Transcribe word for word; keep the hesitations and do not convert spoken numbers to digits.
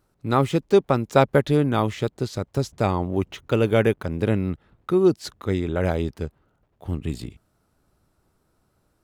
نوَ شیتھ تہٕ پنژاہ پیٹھٕ نوَ شیتھ تہٕ ستَستتھ تام وُچھ قلعہ گڑھ کُنندرن کۭژ کٔیہِ لڑایہِ تہٕ خونریزی۔